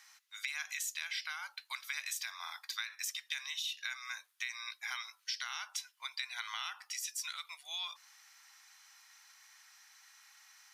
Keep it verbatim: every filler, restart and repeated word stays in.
wer ist der Staat und wer ist der Markt? Weil es gibt ja nicht ähm, den Herrn Staat und den Herrn Markt, die sitzen irgendwo